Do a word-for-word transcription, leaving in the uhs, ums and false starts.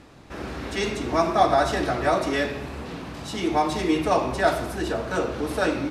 经警方到达现场了解，系黄姓名作武驾驶自小客不慎于